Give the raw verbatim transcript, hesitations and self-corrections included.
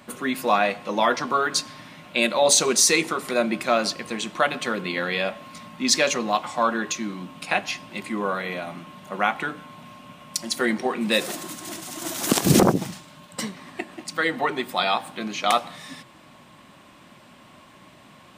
free fly, the larger birds, and also it's safer for them because if there's a predator in the area, these guys are a lot harder to catch if you are a, um, a raptor. It's very important that it's very important they fly off during the shot.